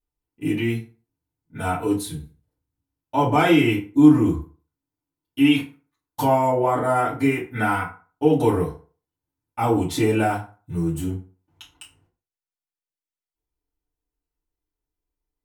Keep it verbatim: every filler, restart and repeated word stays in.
iri na otu. Ọ baghị uru ịkọwara gị na ụgụrụ awụchiela n'uju.